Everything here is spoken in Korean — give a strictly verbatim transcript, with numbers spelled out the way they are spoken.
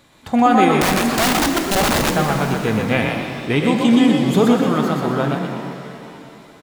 통화 내용은 해당하기 때문에 외교 기밀 누설을 둘러싼 논란이